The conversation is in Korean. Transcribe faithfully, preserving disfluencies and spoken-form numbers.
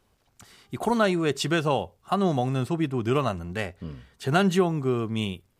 이 코로나 이후에 집에서 한우 먹는 소비도 늘어났는데 음. 재난지원금이